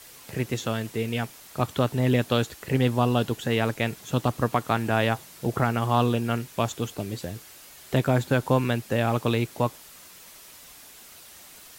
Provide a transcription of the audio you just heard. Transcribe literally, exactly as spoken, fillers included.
kritisointiin ja kaksituhattaneljätoista Krimin valloituksen jälkeen sotapropagandaa ja Ukrainan hallinnon vastustamiseen. Tekaistuja kommentteja alkoi liikkua